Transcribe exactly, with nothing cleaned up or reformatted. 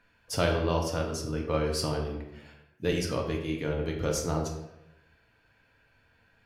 Taylor Lautner and Lee Boyer signing, that he's got a big ego and a big personality.